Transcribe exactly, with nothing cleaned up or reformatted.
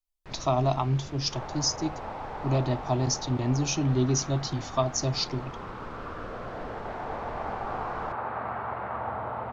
zentrale Amt für Statistik oder der palästinensische Legislativrat zerstört.